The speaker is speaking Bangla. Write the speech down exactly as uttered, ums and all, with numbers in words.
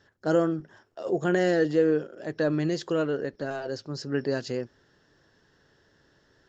কারণ ওখানে যে একটা ম্যানেজ করার একটা রেসপন্সিবিলিটি আছে।